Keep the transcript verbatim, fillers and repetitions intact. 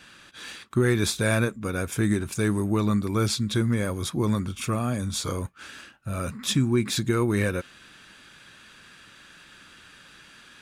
greatest at it, but I figured if they were willing to listen to me, I was willing to try. And so uh, two weeks ago, we had a